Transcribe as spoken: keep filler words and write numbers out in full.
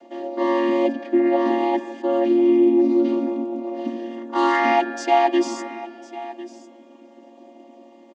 I'd cry for you. I'm jealous.